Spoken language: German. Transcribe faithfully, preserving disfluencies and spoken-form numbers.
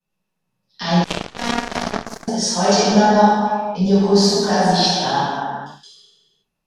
Ein ist heute immer noch in Yokosuka sichtbar.